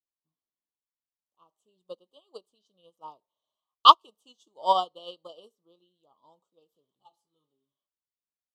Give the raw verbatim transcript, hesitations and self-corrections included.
I teach. But the thing with teaching is like, I can teach you all day, but it's really your own creativity. Absolutely.